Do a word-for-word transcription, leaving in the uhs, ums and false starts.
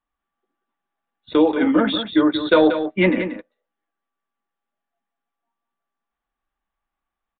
So immerse yourself in it.